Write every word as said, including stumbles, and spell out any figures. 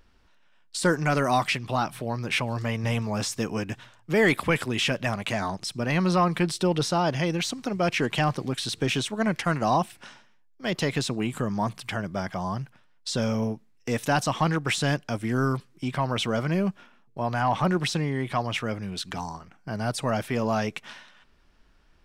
certain other auction platform that shall remain nameless that would very quickly shut down accounts. But Amazon could still decide, hey, there's something about your account that looks suspicious. We're going to turn it off. It may take us a week or a month to turn it back on. So if that's one hundred percent of your e-commerce revenue, well, now one hundred percent of your e-commerce revenue is gone. And that's where I feel like